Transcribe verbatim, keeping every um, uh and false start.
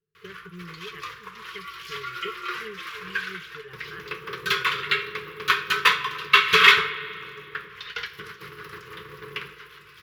Terminer la publication exclusive de la page.